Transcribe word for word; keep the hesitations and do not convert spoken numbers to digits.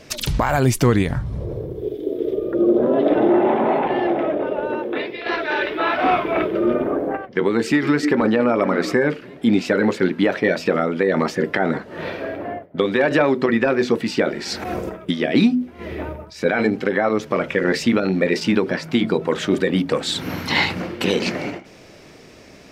para la historia. Debo decirles que mañana al amanecer iniciaremos el viaje hacia la aldea más cercana, donde haya autoridades oficiales. Y ahí serán entregados para que reciban merecido castigo por sus delitos. ¿Qué?